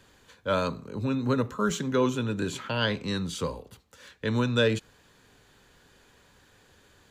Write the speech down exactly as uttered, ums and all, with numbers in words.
Um, when, when a person goes into this high insult, and when they